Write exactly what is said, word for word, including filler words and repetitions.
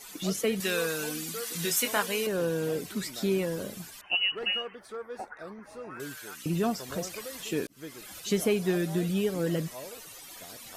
j'essaye de, de séparer euh, tout ce qui est euh, exigence presque. Je, j'essaye de, de lire la